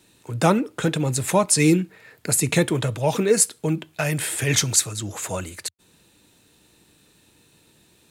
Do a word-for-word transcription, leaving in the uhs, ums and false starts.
Und dann könnte man sofort sehen, dass die Kette unterbrochen ist und ein Fälschungsversuch vorliegt.